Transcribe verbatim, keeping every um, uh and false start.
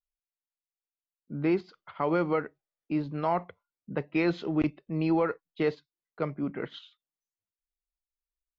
This, however, is not the case with newer chess computers.